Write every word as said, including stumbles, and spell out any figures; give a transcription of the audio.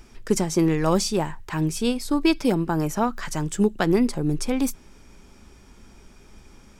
그 자신을 러시아, 당시 소비에트 연방에서 가장 주목받는 젊은 첼리스트